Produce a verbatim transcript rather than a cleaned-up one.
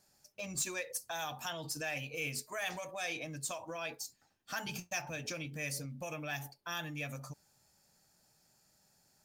into it. Our panel today is Graham Rodway in the top right, handicapper Johnny Pearson bottom left, and in the other corner